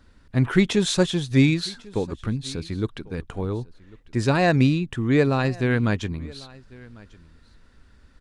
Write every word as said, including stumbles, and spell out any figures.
And creatures such as these, thought the prince as he looked at their toil, desire me to realize their imaginings.